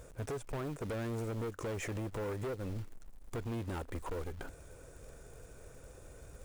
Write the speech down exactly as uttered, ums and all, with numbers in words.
At this point, the bearings of the mid-glacier depot are given, but need not be quoted.